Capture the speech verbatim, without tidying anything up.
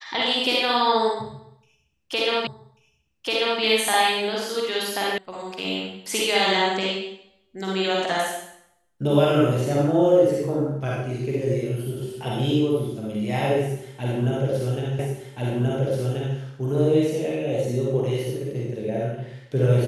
Alguien que no, que no, que no piensa en los suyos, tal vez como que siguió adelante, no miró atrás. No, bueno, no, ese amor, ese compartir que le dieron sus amigos, sus familiares, alguna persona, uno debe ser agradecido por eso que te entregaron, pero